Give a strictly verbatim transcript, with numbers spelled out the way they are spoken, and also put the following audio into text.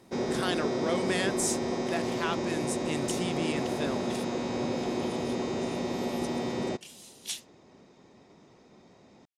kind of romance that happens in T V and film.